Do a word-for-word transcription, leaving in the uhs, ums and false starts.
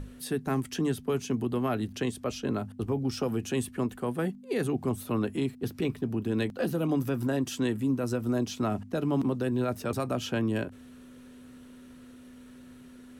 Tam w czynie społecznym budowali część z Paszyna, z Boguszowej, część z Piątkowej. Jest ukłon w stronę ich, jest piękny budynek. To jest remont wewnętrzny, winda zewnętrzna, termomodernizacja, zadaszenie.